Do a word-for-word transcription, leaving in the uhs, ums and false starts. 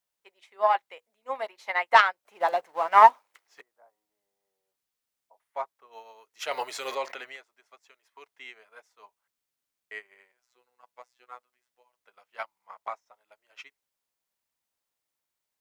sedici volte, di numeri ce n'hai tanti dalla tua, no? Sì, dai. Ho fatto, diciamo, mi sono tolte le mie soddisfazioni sportive, adesso eh, sono un appassionato di sport e la fiamma passa nella mia città.